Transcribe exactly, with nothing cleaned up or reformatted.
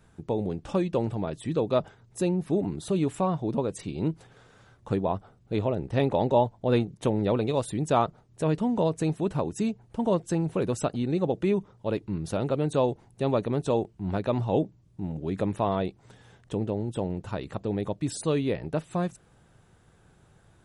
部門推動同埋主導嘅，政府唔需要花好多嘅錢。佢話：你可能聽講過，我哋仲有另一個選擇，就係通過政府投資，通過政府嚟到實現呢個目標。我哋唔想咁樣做，因為咁樣做唔係咁好，唔會咁快。總統仲提及到美國必須贏得 Five。